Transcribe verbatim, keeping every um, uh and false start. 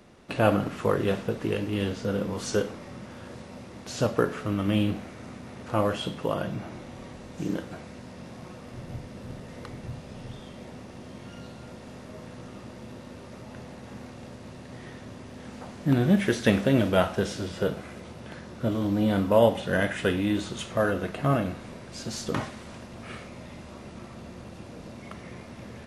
cabinet for it yet, but the idea is that it will sit separate from the main power supply unit. And an interesting thing about this is that the little neon bulbs are actually used as part of the counting system.